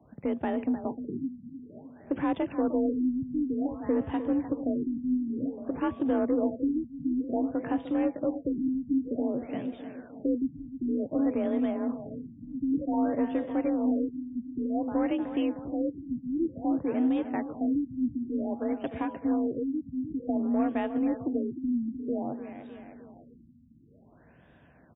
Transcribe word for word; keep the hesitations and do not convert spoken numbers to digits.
did by the consultant. The project will be through the Peckman support. The possibility of for customers of solutions will be in the Daily Mail. Or is reporting on boarding fees paid to inmates are claimed to be average approximately eighty percent more revenue to the officers.